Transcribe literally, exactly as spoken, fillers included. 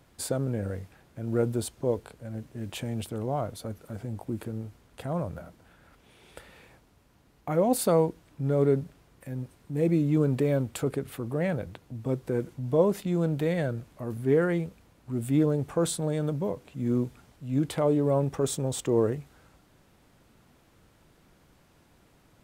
seminary and read this book and it, it changed their lives. I, I think we can count on that. I also noted, and maybe you and Dan took it for granted, but that both you and Dan are very revealing personally in the book. You, you tell your own personal story.